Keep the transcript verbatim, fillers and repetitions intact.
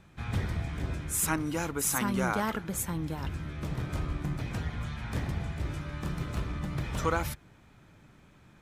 سنگر به سنگر سنگر به سنگر تو رفت